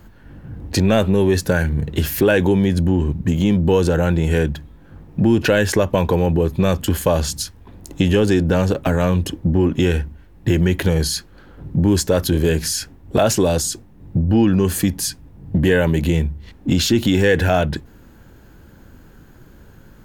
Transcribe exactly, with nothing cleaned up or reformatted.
The gnat no waste time. E fly go meet bull, begin buzz around him head. Bull try slap am comot, but gnat too fast. E just dey dance around bull ear, dey make noise. Bull start to vex. Last last, bull no fit bear am again. E shake him head hard.